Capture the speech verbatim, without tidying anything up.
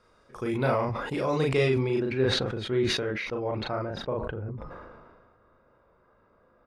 No, he only gave me the gist of his research the one time I spoke to him.